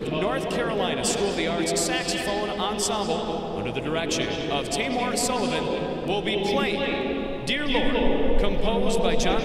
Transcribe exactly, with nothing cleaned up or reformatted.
North Carolina School of the Arts Saxophone Ensemble, under the direction of Tamor Sullivan, will be playing Dear Lord, composed by John